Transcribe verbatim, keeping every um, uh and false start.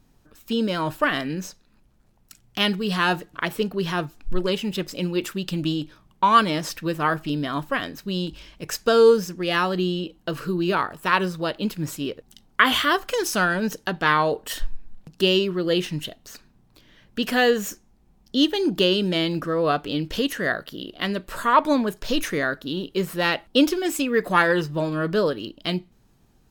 female friends, and we have, I think we have relationships in which we can be honest with our female friends. We expose the reality of who we are. That is what intimacy is. I have concerns about gay relationships because even gay men grow up in patriarchy. And the problem with patriarchy is that intimacy requires vulnerability. And